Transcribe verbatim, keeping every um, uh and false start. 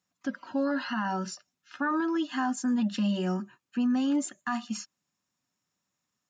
The courthouse, formerly housing the jail, remains a historic